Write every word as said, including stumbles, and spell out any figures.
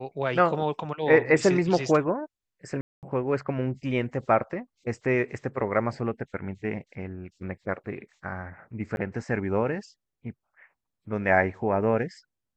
O, o ahí, No, ¿cómo, cómo e- lo es el hici- mismo hiciste? juego, es el mismo juego, es como un cliente aparte. Este, este programa solo te permite el conectarte a diferentes servidores y donde hay jugadores.